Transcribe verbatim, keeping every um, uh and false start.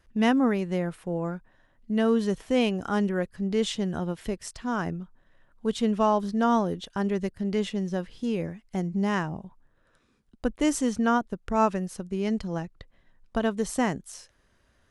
Memory, therefore, knows a thing under a condition of a fixed time, which involves knowledge under the conditions of here and now. But this is not the province of the intellect, but of the sense.